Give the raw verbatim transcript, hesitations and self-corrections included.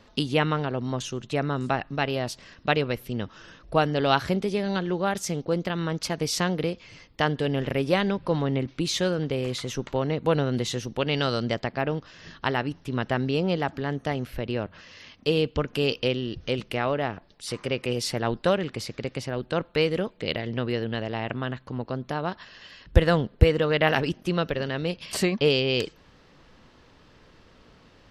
y llaman a los Mossos, llaman va- varias, varios vecinos. Cuando los agentes llegan al lugar se encuentran manchas de sangre tanto en el rellano como en el piso donde se supone, bueno, donde se supone no, donde atacaron a la víctima, también en la planta inferior. Eh, porque el, el que ahora se cree que es el autor, el que se cree que es el autor, Pedro, que era el novio de una de las hermanas, como contaba, perdón, Pedro que era la víctima, perdóname, sí. eh,